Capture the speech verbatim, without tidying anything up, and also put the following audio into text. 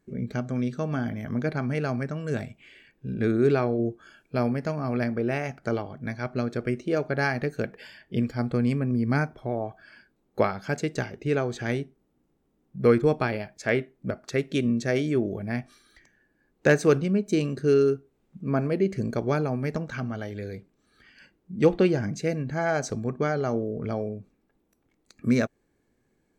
อินคัมตรงนี้เข้ามาเนี่ยมันก็ทำให้เราไม่ต้องเหนื่อยหรือเราเราไม่ต้องเอาแรงไปแลกตลอดนะครับเราจะไปเที่ยวก็ได้ถ้าเกิดอินคัมตัวนี้มันมีมากพอกว่าค่าใช้จ่ายที่เราใช้โดยทั่วไปอ่ะใช้แบบใช้กินใช้อยู่นะแต่ส่วนที่ไม่จริงคือมันไม่ได้ถึงกับว่าเราไม่ต้องทำอะไรเลยยกตัวอย่างเช่นถ้าสมมุติว่าเราเรามี